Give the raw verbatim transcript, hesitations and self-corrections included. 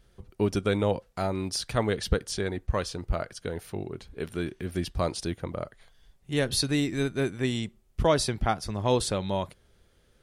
or did they not? And can we expect to see any price impact going forward if the if these plants do come back? Yeah, so the the, the, the price impact on the wholesale market